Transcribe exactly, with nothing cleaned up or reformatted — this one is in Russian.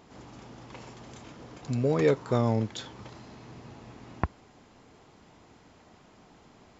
мой аккаунт